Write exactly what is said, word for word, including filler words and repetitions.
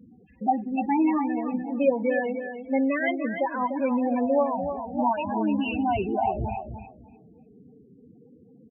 บางทีไม่ได้เดี๋ยวเลยนานๆถึงจะเอาเพลงมาร่วมหน่อยหน่อยหน่อยด้วย